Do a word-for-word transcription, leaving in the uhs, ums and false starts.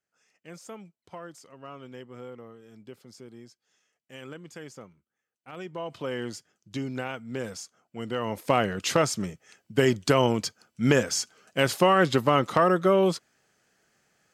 in some parts around the neighborhood or in different cities. And let me tell you something. Alley ball players do not miss when they're on fire. Trust me, they don't miss. As far as Javon Carter goes,